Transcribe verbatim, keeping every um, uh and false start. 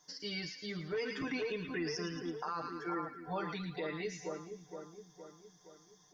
is eventually imprisoned after holding Dennis.